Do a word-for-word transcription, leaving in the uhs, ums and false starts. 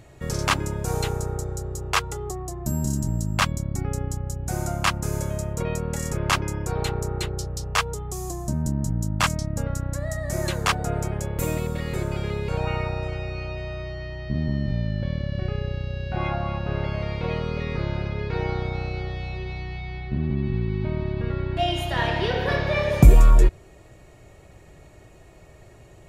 Hey, Star, you cook this?